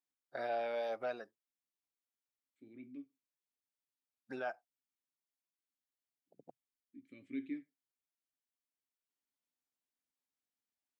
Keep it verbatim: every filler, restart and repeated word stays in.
آه بلد. في أوروبا؟ لا. في أفريقيا؟